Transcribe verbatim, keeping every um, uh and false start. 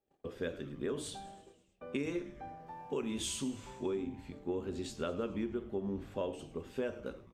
profeta de Deus, e por isso foi, ficou registrado na Bíblia como um falso profeta.